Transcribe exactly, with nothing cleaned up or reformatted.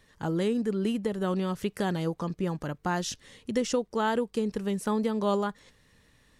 Além de líder da União Africana, é o campeão para a paz e deixou claro que a intervenção de Angola